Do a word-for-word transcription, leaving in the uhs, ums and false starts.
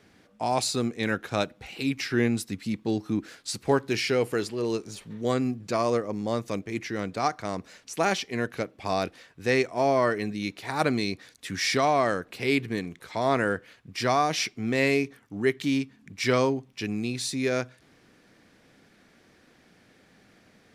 awesome Intercut patrons, the people who support this show for as little as one dollar a month on patreon.com slash intercutpod. They are in the Academy: Tushar, Cademan, Connor, Josh, May, Ricky, Joe, Janicia,